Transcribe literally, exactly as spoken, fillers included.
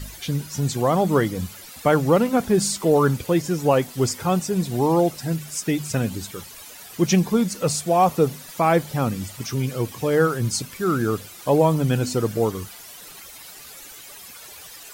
since Ronald Reagan by running up his score in places like Wisconsin's rural tenth State Senate District, which includes a swath of five counties between Eau Claire and Superior along the Minnesota border.